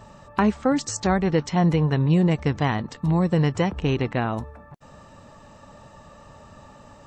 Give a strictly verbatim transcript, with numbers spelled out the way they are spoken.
I first started attending the Munich event more than a decade ago.